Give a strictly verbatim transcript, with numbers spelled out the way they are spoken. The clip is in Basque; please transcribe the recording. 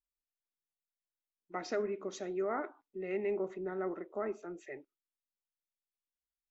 Basauriko saioa lehenengo finalaurrekoa izan zen.